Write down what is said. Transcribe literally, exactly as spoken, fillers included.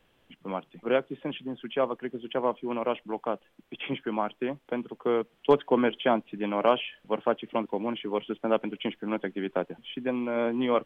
cincisprezece martie. Reacții sunt și din Suceava. Cred că Suceava va fi un oraș blocat pe cincisprezece martie, pentru că toți comercianții din oraș vor face front comun și vor suspenda pentru cincisprezece minute activitatea. Și din New York